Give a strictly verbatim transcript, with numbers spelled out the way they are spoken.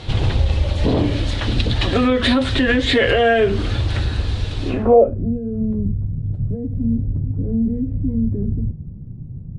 I'm gonna have to look at um, what um,